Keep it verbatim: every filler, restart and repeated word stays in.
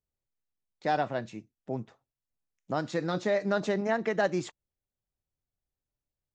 Chiara Francini, punto. Non c'è non c'è- non c'è neanche da discutere.